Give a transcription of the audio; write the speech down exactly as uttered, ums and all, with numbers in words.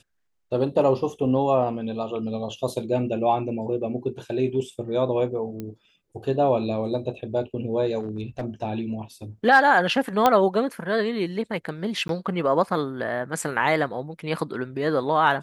طب انت لو شفته ان هو من الأش- من الاشخاص الجامده اللي هو عنده موهبه، ممكن تخليه يدوس في الرياضه ويبقى و- وكده، ولا ولا انت تحبها تكون هوايه ويهتم بتعليمه احسن؟ لا لا، انا شايف ان هو لو جامد في الرياضه دي ليه ما يكملش؟ ممكن يبقى بطل آه، مثلا عالم، او ممكن ياخد اولمبياد، الله اعلم.